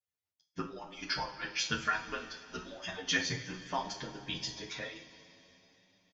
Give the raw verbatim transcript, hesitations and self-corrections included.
The more neutron-rich the fragment, the more energetic and faster the beta decay.